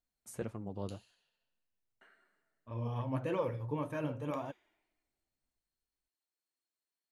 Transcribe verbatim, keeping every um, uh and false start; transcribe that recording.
السر في الموضوع ده؟ هو هما طلعوا، الحكومة فعلا طلعوا